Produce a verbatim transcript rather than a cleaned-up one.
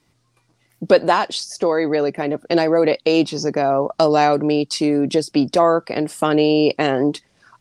but that story really kind of, and I wrote it ages ago, allowed me to just be dark and funny and